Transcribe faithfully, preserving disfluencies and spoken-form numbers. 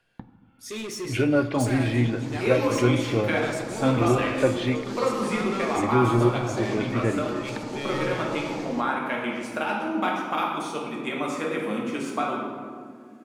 Sim, sim, sim. Ou Jonathan seja, Vigil, Jack mesmo assim, Johnson, cara, segundo Andrew você, Fadzik produzido pela e dois marca, outros de suas modalidades. o programa tem como marca registrada um bate-papo sobre temas relevantes para o